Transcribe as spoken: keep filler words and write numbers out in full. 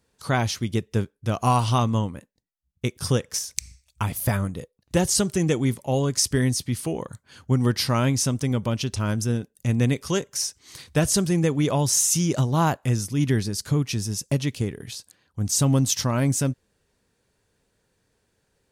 Crash, we get the, the aha moment. It clicks. I found it. That's something that we've all experienced before when we're trying something a bunch of times and, and then it clicks. That's something that we all see a lot as leaders, as coaches, as educators. When someone's trying something,